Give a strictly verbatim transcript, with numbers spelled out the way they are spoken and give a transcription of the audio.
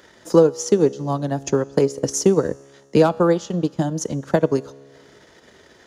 flow of sewage long enough to replace a sewer, the operation becomes incredibly